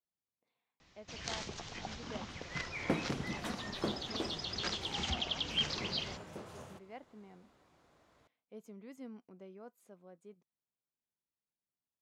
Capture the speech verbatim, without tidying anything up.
Это так зомбивертами. Зомбивертами этим людям удается владеть